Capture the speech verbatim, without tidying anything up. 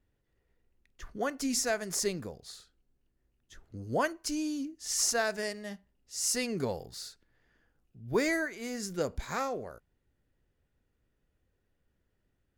twenty-seven singles. twenty-seven singles. Where is the power?